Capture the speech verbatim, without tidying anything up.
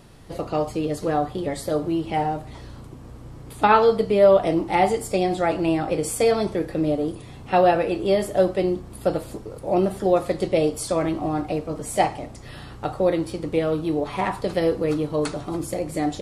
difficulty as well here. So we have followed the bill, and as it stands right now, it is sailing through committee. However, it is open for the on the floor for debate starting on April the second. According to the bill, you will have to vote where you hold the homestead exemption.